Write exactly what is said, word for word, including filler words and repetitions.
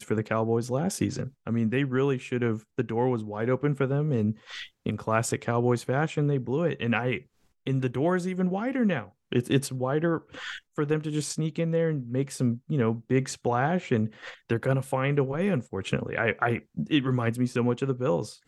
for the Cowboys last season. I mean, they really should have, the door was wide open for them, and in classic Cowboys fashion, they blew it. And I, and the door is even wider now. It's it's wider for them to just sneak in there and make some, you know, big splash, and they're going to find a way, unfortunately. I, I, it reminds me so much of the Bills.